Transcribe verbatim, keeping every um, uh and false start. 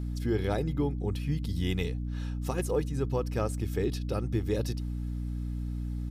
für Reinigung und Hygiene. Falls euch dieser Podcast gefällt, dann bewertet